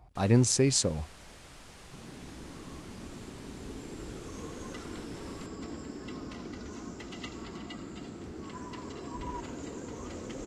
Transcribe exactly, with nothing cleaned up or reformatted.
I didn't say so.